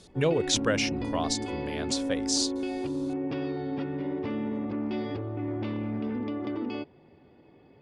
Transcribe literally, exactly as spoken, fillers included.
No expression crossed the man's face.